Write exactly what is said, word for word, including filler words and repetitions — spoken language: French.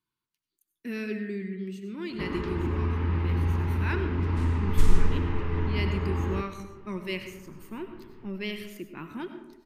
Heu, le le musulman, il a des devoirs envers sa femme ou son mari, il a des devoirs envers ses enfants, envers ses parents.